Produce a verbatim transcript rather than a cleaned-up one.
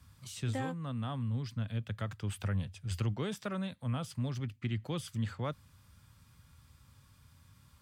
сезонно да. нам нужно это как-то устранять. С другой стороны, у нас может быть перекос в нехватке